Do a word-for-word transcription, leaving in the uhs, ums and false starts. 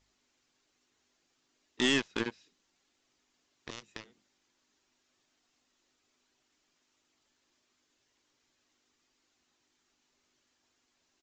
Isso, isso. Sim, sim.